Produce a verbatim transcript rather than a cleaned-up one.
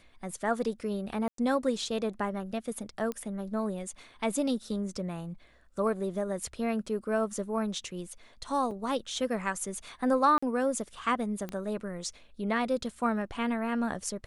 as velvety green and as nobly shaded by magnificent oaks and magnolias as any king's domain. Lordly villas peering through groves of orange trees, tall white sugar houses, and the long rows of cabins of the laborers, united to form a panorama of surpassing